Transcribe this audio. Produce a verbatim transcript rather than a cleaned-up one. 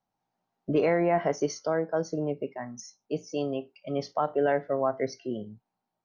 The area has historical significance, is scenic, and is popular for water skiing.